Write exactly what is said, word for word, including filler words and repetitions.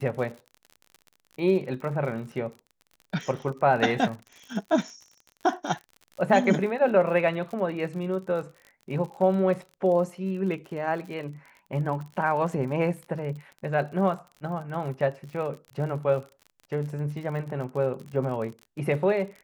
se fue. Y el profe renunció por culpa de eso. O sea, que primero lo regañó como diez minutos. Dijo, ¿cómo es posible que alguien en octavo semestre? O sea, no, no, no, muchachos, yo, yo no puedo. Yo sencillamente no puedo, yo me voy. Y se fue,